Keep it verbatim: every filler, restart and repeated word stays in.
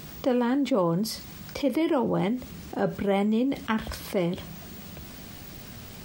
Dylan Jones, Tudur Owen, Y Brenin Arthur.